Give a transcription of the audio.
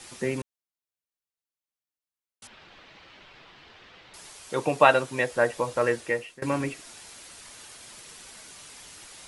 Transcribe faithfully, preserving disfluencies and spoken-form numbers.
Tem... Eu comparando com minha cidade, Fortaleza, que é extremamente...